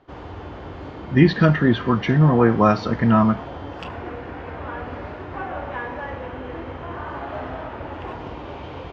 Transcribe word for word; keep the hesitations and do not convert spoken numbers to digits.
These countries were generally less economical.